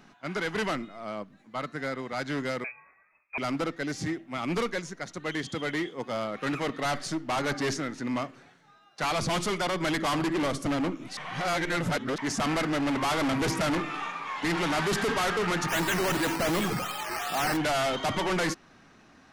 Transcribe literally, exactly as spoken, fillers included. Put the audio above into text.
అందరూ ఎవ్రీవన్ భరత్ గారు రాజీవ్ గారు వీళ్ళందరూ కలిసి అందరూ కలిసి కష్టపడి ఇష్టపడి ఒక ట్వంటీ ఫోర్ క్రాఫ్ట్స్ బాగా చేసిన సినిమా. చాలా సంవత్సరాల తర్వాత మళ్ళీ కామెడీకి వస్తున్నాను. ఈ సమ్మర్ మిమ్మల్ని బాగా నవ్విస్తాను. దీంట్లో నవ్విస్తూ పాటు మంచి కంటెంట్ కూడా చెప్తాను. అండ్ తప్పకుండా